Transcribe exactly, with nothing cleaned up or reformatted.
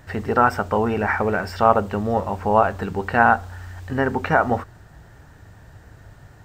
في دراسة طويلة حول أسرار الدموع وفوائد البكاء أن البكاء مفيد